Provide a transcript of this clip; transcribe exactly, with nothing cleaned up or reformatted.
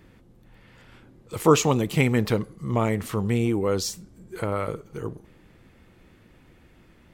The first one that came into mind for me was uh, there